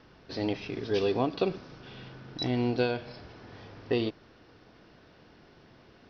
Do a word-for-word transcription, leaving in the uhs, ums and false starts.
and if you really want them, and uh, there you